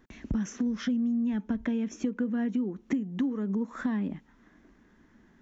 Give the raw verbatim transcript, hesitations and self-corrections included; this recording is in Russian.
Послушай меня, пока я все говорю, ты дура глухая.